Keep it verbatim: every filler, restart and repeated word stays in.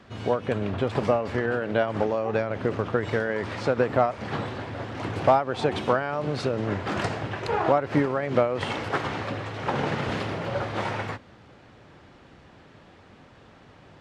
Working just above here and down below, down at Cooper Creek area. Said they caught five or six browns and quite a few rainbows.